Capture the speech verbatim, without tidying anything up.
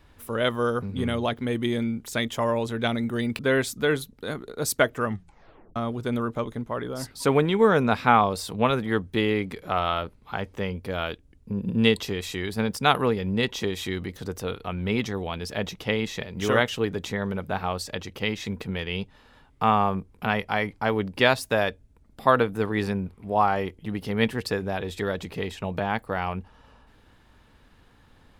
forever, mm-hmm. you know, like maybe in Saint Charles or down in Greene. There's there's a spectrum uh, within the Republican Party there. So when you were in the House, one of your big, uh, I think, uh, niche issues, and it's not really a niche issue because it's a, a major one, is education. You sure. were actually the chairman of the House Education Committee. Um, I, I, I would guess that part of the reason why you became interested in that is your educational background.